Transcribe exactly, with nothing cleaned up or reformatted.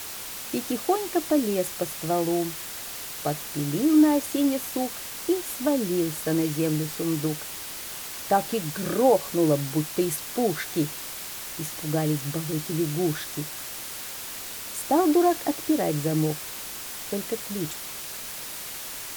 и тихонько полез по стволу. Подпилил на осине сук, и свалился на землю сундук. Так и грохнуло, будто из пушки. Испугались в болоте лягушки. Стал дурак отпирать замок, только ключ